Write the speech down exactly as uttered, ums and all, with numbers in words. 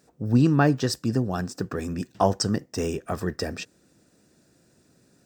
we might just be the ones to bring the ultimate day of redemption.